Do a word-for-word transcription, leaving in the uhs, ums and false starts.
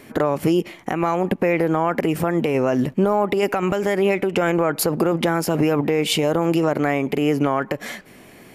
Trophy, amount paid not refundable. Note, ये compulsory है to join WhatsApp group जहाँ सभी अपडेट शेयर होंगी, वरना एंट्री इज नॉट